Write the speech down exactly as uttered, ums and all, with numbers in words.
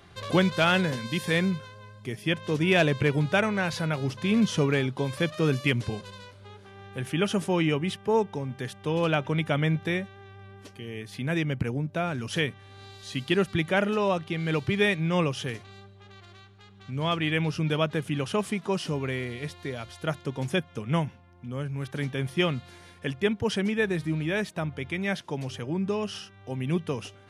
Cuentan, dicen, que cierto día le preguntaron a San Agustín sobre el concepto del tiempo. El filósofo y obispo contestó lacónicamente que si nadie me pregunta, lo sé. Si quiero explicarlo a quien me lo pide, no lo sé. No abriremos un debate filosófico sobre este abstracto concepto, no, no es nuestra intención. El tiempo se mide desde unidades tan pequeñas como segundos o minutos,